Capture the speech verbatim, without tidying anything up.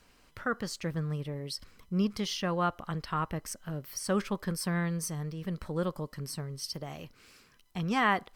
Purpose-driven leaders need to show up on topics of social concerns and even political concerns today. And yet,